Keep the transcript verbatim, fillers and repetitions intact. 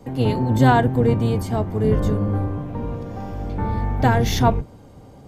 কে উজাড় করে দিয়েছে অপরের জন্য। তার সব